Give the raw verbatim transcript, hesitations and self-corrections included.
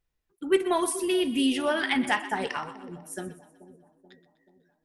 with mostly visual and tactile outputs.